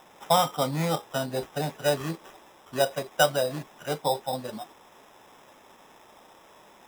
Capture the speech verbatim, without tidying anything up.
Franck a mûr un destin tragique qui affecta David très profondément.